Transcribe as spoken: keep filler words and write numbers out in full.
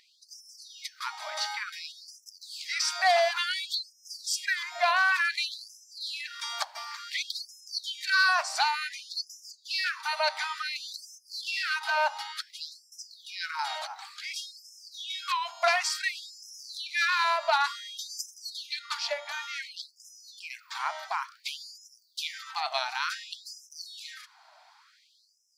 Chegando,